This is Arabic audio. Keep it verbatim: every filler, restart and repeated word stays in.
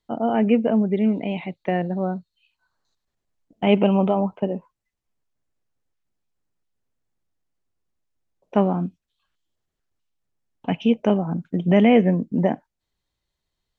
اه اجيب بقى مديرين من اي حتة، اللي هو هيبقى الموضوع مختلف. طبعا. اكيد طبعا، ده لازم ده.